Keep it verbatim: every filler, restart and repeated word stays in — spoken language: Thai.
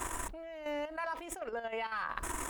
น่ารักที่สุดเลยอ่ะ